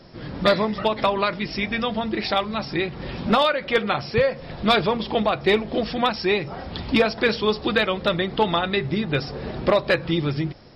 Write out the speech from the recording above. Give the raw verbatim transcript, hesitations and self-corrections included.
Nós vamos botar o larvicida e não vamos deixá-lo nascer. Na hora que ele nascer, nós vamos combatê-lo com fumacê. E as pessoas poderão também tomar medidas protetivas.